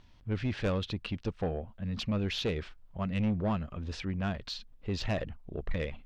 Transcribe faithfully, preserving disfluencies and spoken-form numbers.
But if he fails to keep the foal and its mother safe on any one of the three nights, his head will pay.